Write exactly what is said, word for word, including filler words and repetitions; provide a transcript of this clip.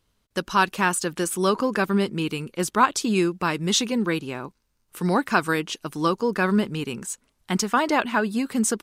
The podcast of this local government meeting is brought to you by Michigan Radio. For more coverage of local government meetings and to find out how you can support